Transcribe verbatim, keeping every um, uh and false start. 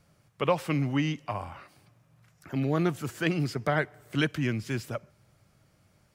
but often we are. And one of the things about Philippians is that